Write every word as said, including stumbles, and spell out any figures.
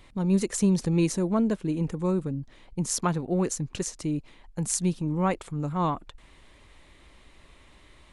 My music seems to me so wonderfully interwoven, in spite of all its simplicity and speaking right from the heart.